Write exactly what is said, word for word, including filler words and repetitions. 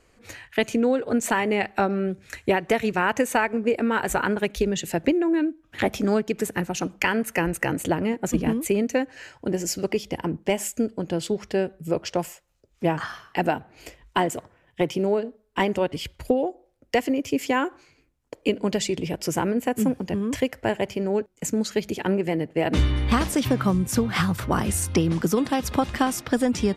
Retinol und seine ähm, ja, Derivate, sagen wir immer, also andere chemische Verbindungen. Retinol gibt es einfach schon ganz, ganz, ganz lange, also mhm. Jahrzehnte. Und es ist wirklich der am besten untersuchte Wirkstoff ja, ever. Also Retinol eindeutig pro, definitiv ja, in unterschiedlicher Zusammensetzung. Mhm. Und der Trick bei Retinol, es muss richtig angewendet werden. Herzlich willkommen zu Healthwise, dem Gesundheitspodcast, präsentiert